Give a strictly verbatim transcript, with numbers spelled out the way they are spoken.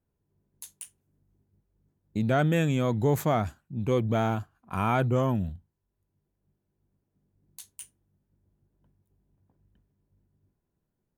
ìdá mẹ́rin ọgọ́fà dọ́gba àádọ́rùn-ún.